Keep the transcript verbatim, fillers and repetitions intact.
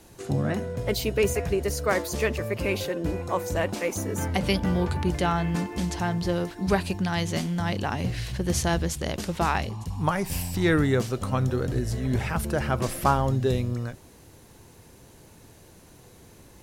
for it. And she basically describes gentrification of third places. I think more could be done in terms of recognising nightlife for the service that it provides. My theory of the conduit is you have to have a founding